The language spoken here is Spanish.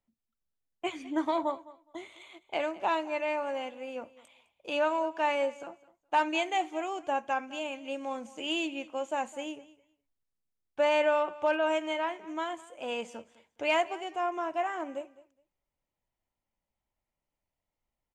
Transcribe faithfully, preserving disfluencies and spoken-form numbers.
No, era un cangrejo de río. Íbamos a buscar eso. También de fruta, también, limoncillo y cosas así. Pero por lo general más eso. Pero ya después que yo estaba más grande,